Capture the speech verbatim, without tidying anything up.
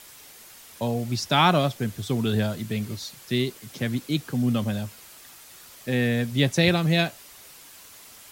Og vi starter også med en personlighed her i Bengals. Det kan vi ikke komme udenom, han er. Uh, vi har talt om her,